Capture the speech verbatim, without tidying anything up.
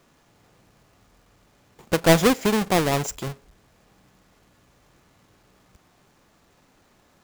покажи фильм полански